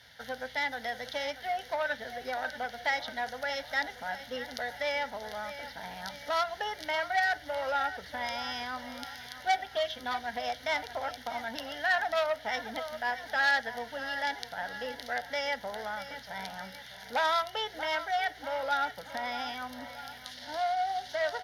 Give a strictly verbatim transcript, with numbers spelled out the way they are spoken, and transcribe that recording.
For the Santa did the cake, three quarters of the yard, but the fashion of the way, Santa Claus, decent birthday of old Uncle Sam. Long be the memory of old Uncle Sam. With a cushion on her head, and a cork upon her heel, and an old pagan hits about the size of a wheel, and it's that'll be the birthday of old Uncle Sam. Long be the memory of old Uncle Sam. Oh, there was